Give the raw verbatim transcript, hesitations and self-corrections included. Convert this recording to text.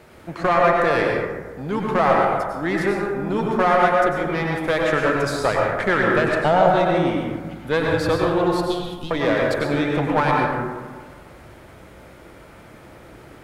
Product A, new product. Reason, new product to be manufactured at the site, period. That's all they need. Then this other little, oh yeah, it's going to be compliant with